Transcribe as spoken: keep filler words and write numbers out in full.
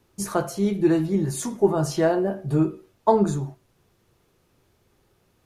administrative de la ville sous-provinciale de Hangzhou.